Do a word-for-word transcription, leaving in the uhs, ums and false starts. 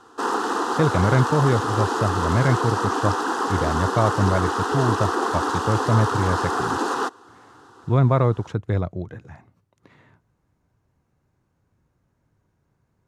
Selkämeren pohjoisosassa ja merenkurkussa idän ja kaakon välistä tuulta kaksitoista metriä sekunnissa. Luen varoitukset vielä uudelleen.